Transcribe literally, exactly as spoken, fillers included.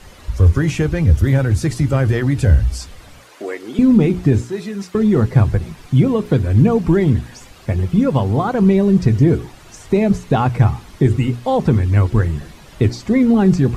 for free shipping and three hundred sixty-five day returns. When you make decisions for your company, you look for the no-brainers. And if you have a lot of mailing to do, Stamps dot com is the ultimate no-brainer. It streamlines your